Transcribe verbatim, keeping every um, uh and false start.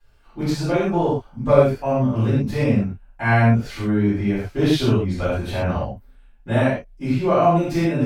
which is available both on LinkedIn and through the official newsletter channel. Now, if you are on LinkedIn and